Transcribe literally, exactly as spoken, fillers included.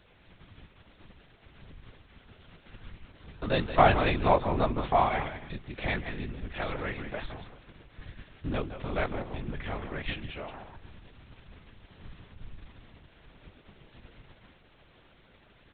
And then finally, nozzle number five is decanted into the calibrating vessel. Note the level in the calibration jar.